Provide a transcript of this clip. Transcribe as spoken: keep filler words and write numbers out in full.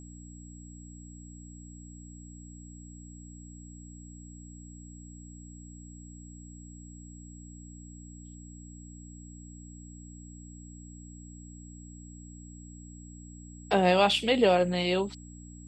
Ah, eu acho melhor, né? Eu